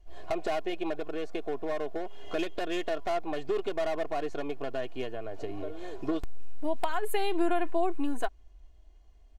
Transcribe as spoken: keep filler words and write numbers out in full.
हम चाहते हैं कि मध्य प्रदेश के कोटवारों को कलेक्टर रेट अर्थात मजदूर के बराबर पारिश्रमिक प्रदान किया जाना चाहिए। भोपाल से ब्यूरो रिपोर्ट न्यूज़।